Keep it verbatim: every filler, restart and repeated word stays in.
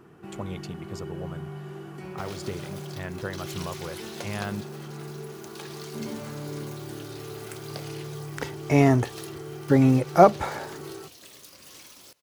twenty eighteen because of a woman I was dating and very much in love with. And and bringing it up